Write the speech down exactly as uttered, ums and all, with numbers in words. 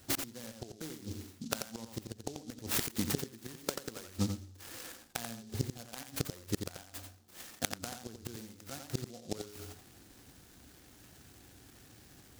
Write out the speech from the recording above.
We therefore be that Ross is important nickel sixty-two to do speculation, and he had activated that, and that was doing exactly what was